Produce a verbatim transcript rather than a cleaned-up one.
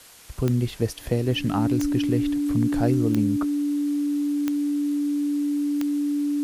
ursprünglich westfälischen Adelsgeschlecht von Keyserlingk.